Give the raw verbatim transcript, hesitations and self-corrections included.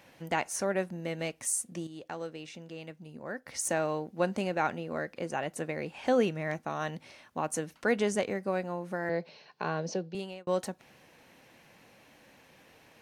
that sort of mimics the elevation gain of New York. So one thing about New York is that it's a very hilly marathon, lots of bridges that you're going over. Um, so being able to